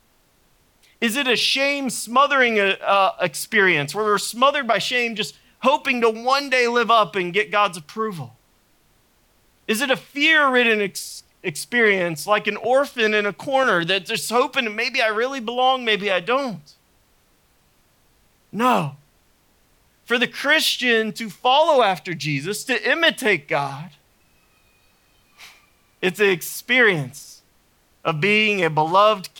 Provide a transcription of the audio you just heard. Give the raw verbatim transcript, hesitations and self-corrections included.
Is it a shame smothering uh, experience where we're smothered by shame, just hoping to one day live up and get God's approval? Is it a fear-ridden ex- experience like an orphan in a corner that's just hoping maybe I really belong, maybe I don't? No. For the Christian to follow after Jesus, to imitate God, it's an experience of being a beloved